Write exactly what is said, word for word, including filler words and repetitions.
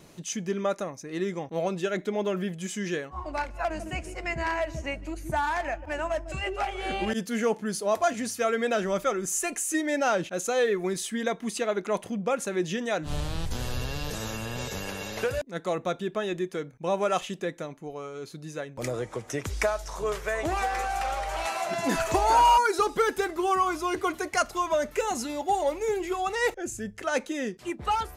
Petite chute dès le matin, c'est élégant. On rentre directement dans le vif du sujet. Hein. On va faire le sexy ménage, c'est tout sale. Maintenant on va tout nettoyer. Oui, toujours plus. On va pas juste faire le ménage, on va faire le sexy ménage. Ah, ça y est, ils vont essuyer la poussière avec leur trou de balle, ça va être génial. D'accord, le papier peint, il y a des tubs. Bravo à l'architecte hein, pour euh, ce design. On a récolté quatre-vingts. Ouais oh, ils ont pété le gros lot, ils ont récolté quatre-vingt-quinze euros en une journée. C'est claqué. Tu penses